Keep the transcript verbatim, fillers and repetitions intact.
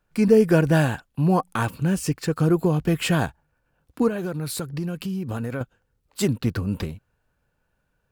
किँदै गर्दा म आफ्ना शिक्षकहरूको अपेक्षा पुरा गर्न सक्दिनँ कि भनेर चिन्तित हुन्थेँ।